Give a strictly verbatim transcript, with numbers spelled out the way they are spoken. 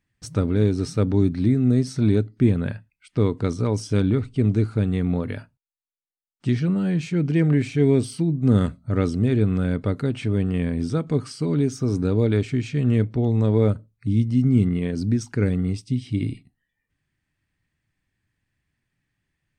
оставляя за собой длинный след пены, что оказался легким дыханием моря. Тишина еще дремлющего судна, размеренное покачивание и запах соли создавали ощущение полного единения с бескрайней стихией.